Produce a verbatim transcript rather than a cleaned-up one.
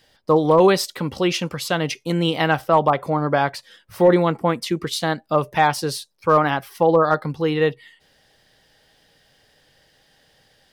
the lowest completion percentage in the N F L by cornerbacks. forty-one point two percent of passes thrown at Fuller are completed.